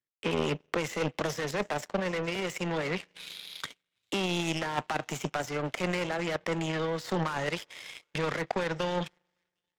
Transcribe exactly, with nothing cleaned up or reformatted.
eh, pues el proceso de paz con el eme diecinueve y la participación que en él había tenido su madre. Yo recuerdo